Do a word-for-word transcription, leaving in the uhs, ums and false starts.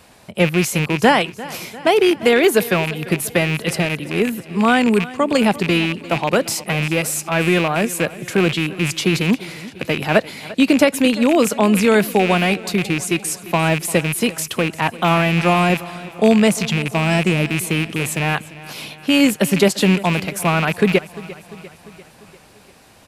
every single day. Maybe there is a film you could spend eternity with. Mine would probably have to be The Hobbit, and yes, I realise that a trilogy is cheating, but there you have it. You can text me yours on zero four one eight, two two six, five seven six, tweet at R N Drive, or message me via the A B C Listen app. Here's a suggestion on the text line I could get.